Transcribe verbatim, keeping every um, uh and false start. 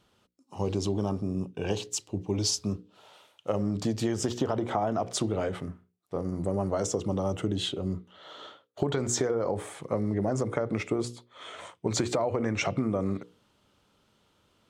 heute sogenannten Rechtspopulisten, ähm, die, die sich die Radikalen abzugreifen. Dann, weil man weiß, dass man da natürlich ähm, potenziell auf ähm, Gemeinsamkeiten stößt und sich da auch in den Schatten dann